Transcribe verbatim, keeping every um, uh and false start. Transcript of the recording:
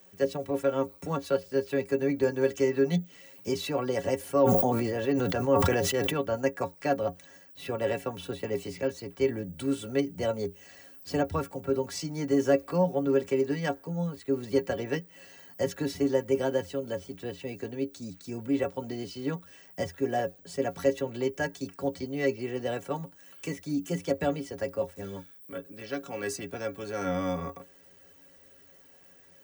Pour faire un point sur la situation économique de la Nouvelle-Calédonie et sur les réformes envisagées, notamment après la signature d'un accord cadre sur les réformes sociales et fiscales. C'était le douze mai dernier. C'est la preuve qu'on peut donc signer des accords en Nouvelle-Calédonie. Alors comment est-ce que vous y êtes arrivé? Est-ce que c'est la dégradation de la situation économique qui, qui oblige à prendre des décisions? Est-ce que c'est la pression de l'État qui continue à exiger des réformes? Qu'est-ce qui, qu'est-ce qui a permis cet accord finalement? Bah, déjà, quand on n'essaye pas d'imposer un...